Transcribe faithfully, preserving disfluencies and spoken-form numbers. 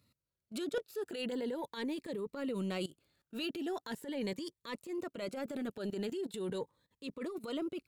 Jujutsu క్రీడలలో అనేక రూపాలు ఉన్నాయి. వీటిలో అసలైనది, అత్యంత ప్రజాదరణ పొందినది జూడో. ఇప్పుడు ఒలింపిక్